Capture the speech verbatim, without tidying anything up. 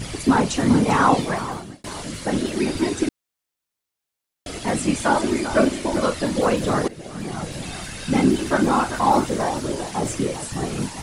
It's my turn now, Ram. But he repented as he saw the reproachful look the boy darted on him. Then he forgot all directly as he exclaimed,